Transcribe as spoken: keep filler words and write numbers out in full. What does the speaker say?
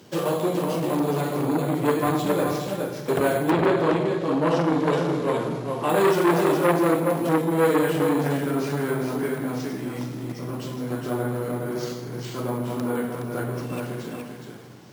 Wie pan, że to jak niby, to niby, to może być też problem. Ale jeżeli jest to problem, dziękuję, jeżeli teraz sobie wniosek i zobaczymy, jak daleko jest świadomy pan dyrektor tego, co na świecie.